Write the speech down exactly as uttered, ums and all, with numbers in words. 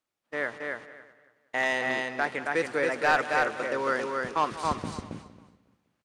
There, there. And back in fifth grade, I got a pair, but they were in pumps.